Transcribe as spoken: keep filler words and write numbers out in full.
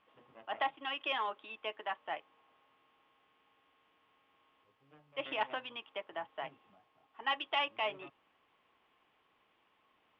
私の意見を聞いてください。ぜひ遊びに来てください。花火大会に